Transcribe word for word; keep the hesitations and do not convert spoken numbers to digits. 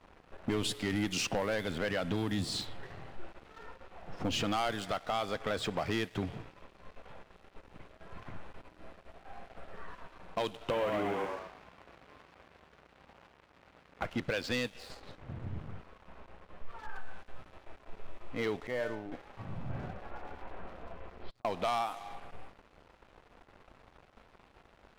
meus queridos colegas vereadores, funcionários da Casa Clécio Barreto, auditório aqui presentes, eu quero saudar